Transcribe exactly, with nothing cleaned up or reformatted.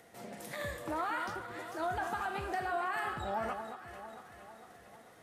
No? Nauna pa kaming dalawa.